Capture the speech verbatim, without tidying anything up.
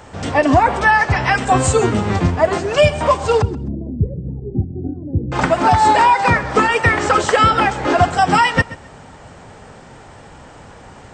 En hard werken en fatsoen. Er is niets fatsoen. Dat kan sterker, beter, socialer. En dat gaan wij met...